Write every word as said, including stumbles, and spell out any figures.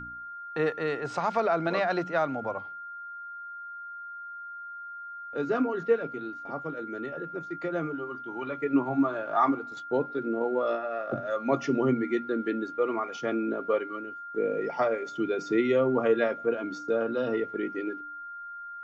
الصحافة الألمانية قالت إيه على المباراة؟ زي ما قلت لك الصحافة الألمانية قالت نفس الكلام اللي قلته لك، إن هم عملت سبوت إن هو ماتش مهم جدا بالنسبة لهم علشان بايرن ميونخ يحقق السداسية، وهيلاعب فرقة مش سهلة هي فرقة